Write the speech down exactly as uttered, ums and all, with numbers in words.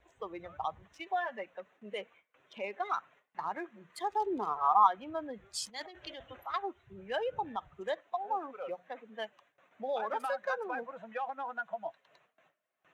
했어. 왜냐면 나도 찍어야 되니까. 근데 걔가 나를 못 찾았나 아니면은 지네들끼리 또 따로 돌려 입었나 그랬던 걸로 기억해. 근데 뭐 어렸을 때는 뭐